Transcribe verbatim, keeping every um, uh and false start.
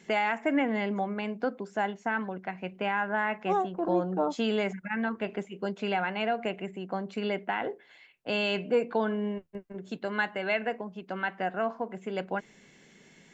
se hacen en el momento tu salsa molcajeteada, que Ah, si qué con rico. chile serrano, que, que si con chile habanero, que, que si con chile tal, eh, de, con jitomate verde, con jitomate rojo, que si le pones